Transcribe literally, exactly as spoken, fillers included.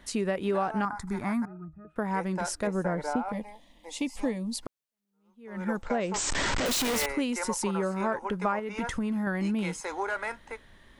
to you that you ought not to be angry with her for having discovered our secret. She proves, here in her place, that she is pleased to see your heart divided between her and me.